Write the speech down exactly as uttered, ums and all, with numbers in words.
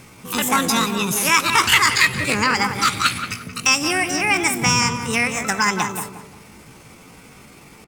At one time, yes. You can remember that. And you're, you're in this band, you're the Rondos.